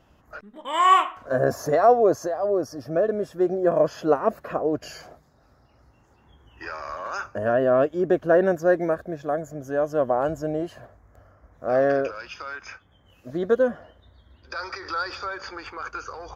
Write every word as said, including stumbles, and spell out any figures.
Äh, servus, servus. Ich melde mich wegen Ihrer Schlafcouch. Ja? Ja, ja. eBay Kleinanzeigen macht mich langsam sehr, sehr wahnsinnig. Äh, Danke gleichfalls. Wie bitte? Danke gleichfalls. Mich macht es auch